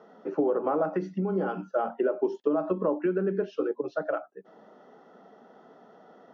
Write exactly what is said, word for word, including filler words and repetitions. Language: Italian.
e forma la testimonianza e l'apostolato proprio delle persone consacrate.